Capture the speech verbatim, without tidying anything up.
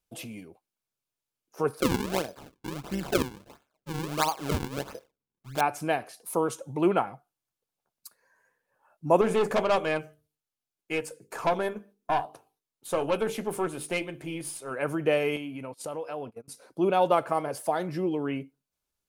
to you for thirty minutes. You do not live with it. That's next. First, Blue Nile. Mother's Day is coming up, man. It's coming up. So whether she prefers a statement piece or everyday, you know, subtle elegance, Blue Nile dot com has fine jewelry